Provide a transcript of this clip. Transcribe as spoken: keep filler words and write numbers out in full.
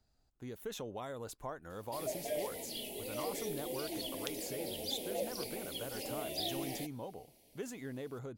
the official wireless partner of Odyssey Sports. With an awesome network and great savings, there's never been a better time to join T-Mobile. Visit your neighborhood